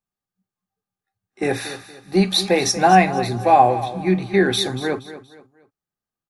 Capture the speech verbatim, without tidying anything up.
If Deep Space Nine was involved, you'd hear some real